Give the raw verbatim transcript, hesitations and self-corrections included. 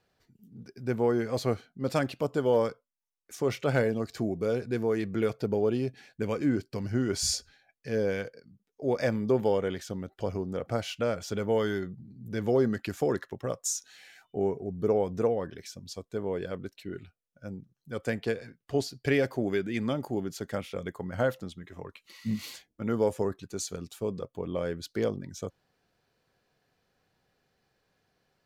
det var ju, alltså med tanke på att det var första helgen i oktober, det var i Blöteborg, det var utomhus eh, och ändå var det liksom ett par hundra pers där, så det var ju, det var ju mycket folk på plats och, och bra drag liksom, så att det var jävligt kul. En, jag tänker, pre-covid, innan covid så kanske det hade kommit hälften så mycket folk. Mm. Men nu var folk lite svältfödda på livespelning. Så att...